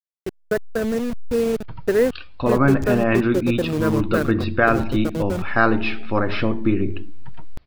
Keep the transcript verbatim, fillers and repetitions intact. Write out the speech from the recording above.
Coleman and Andrew each ruled the Principality of Halych for a short period.